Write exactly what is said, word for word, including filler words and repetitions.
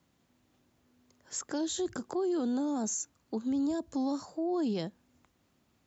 скажи какой у нас у меня плохое